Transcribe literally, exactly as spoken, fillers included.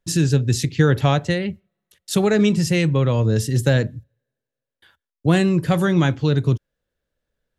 promises of the Securitate. So what I mean to say about all this is that when covering my political